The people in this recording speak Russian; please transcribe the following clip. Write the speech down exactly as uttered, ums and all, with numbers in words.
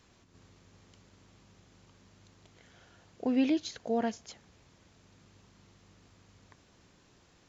увеличь скорость